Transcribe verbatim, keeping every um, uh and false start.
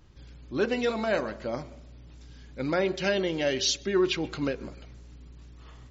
living in America and maintaining a spiritual commitment.